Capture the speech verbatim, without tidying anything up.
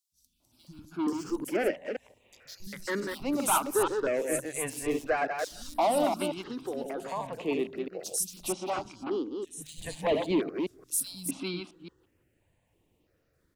who, who get it. And the thing about this, though, is, is that all of these people are complicated people, just like me, just like you. You see,